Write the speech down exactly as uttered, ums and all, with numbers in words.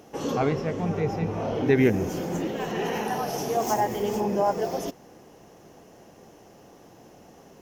A veces acontece de violencia. Para Telemundo, a propósito